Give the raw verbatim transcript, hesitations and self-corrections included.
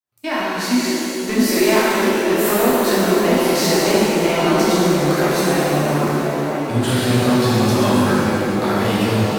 Ja, precies. Dus eh, ja, eh, vooral zijn ook netjes eh, één in Nederland is nu een kastwijk. Hoe zag jouw kans in dat over een paar weken? Want